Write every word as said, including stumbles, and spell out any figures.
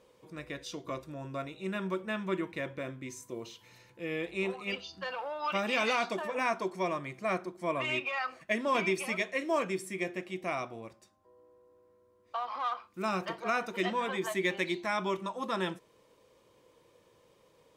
neked sokat mondani. Én nem, vagy, nem vagyok ebben biztos. Én, ó, én... Isten, ó, Várjál, Isten. Látok, látok valamit, látok valamit. Végem, egy Maldív sziget, egy Maldív szigeteki tábort. Aha. Látok, látok egy Maldív szigeteki tábort, na oda nem